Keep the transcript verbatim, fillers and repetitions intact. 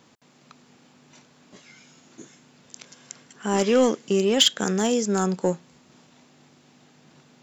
орел и решка наизнанку